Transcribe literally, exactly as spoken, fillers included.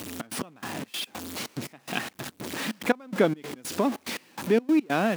Un fromage. Quand même comique, n'est-ce pas? Ben oui, hein,